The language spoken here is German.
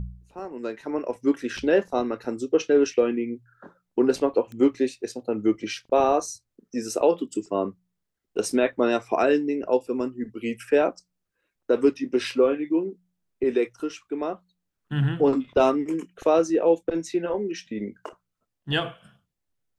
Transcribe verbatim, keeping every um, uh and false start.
fahren. Und dann kann man auch wirklich schnell fahren, man kann super schnell beschleunigen und es macht auch wirklich, es macht dann wirklich Spaß, dieses Auto zu fahren. Das merkt man ja vor allen Dingen auch, wenn man Hybrid fährt. Da wird die Beschleunigung elektrisch gemacht mhm. und dann quasi auf Benziner umgestiegen. Ja.